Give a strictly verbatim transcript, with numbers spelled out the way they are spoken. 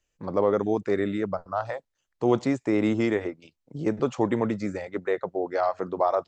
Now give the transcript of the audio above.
मतलब अगर वो तेरे लिए बना है तो वो चीज तेरी ही रहेगी। ये तो छोटी मोटी चीजें हैं कि ब्रेकअप हो गया फिर दोबारा